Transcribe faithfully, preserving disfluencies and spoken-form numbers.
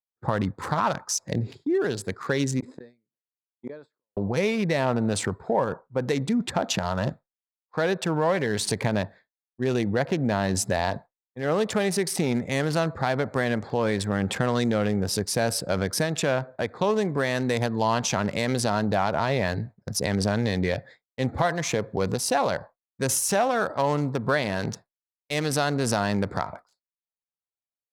party products. And here is the crazy thing. You got to scroll way down in this report, but they do touch on it. Credit to Reuters to kind of really recognize that. In early twenty sixteen, Amazon private brand employees were internally noting the success of Accenture, a clothing brand they had launched on Amazon dot in, that's Amazon in India, in partnership with the seller. The seller owned the brand. Amazon designed the products.